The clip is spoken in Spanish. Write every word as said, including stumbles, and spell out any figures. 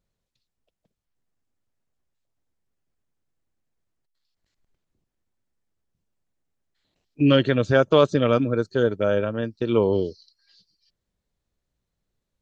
No, y que no sea todas, sino las mujeres que verdaderamente lo,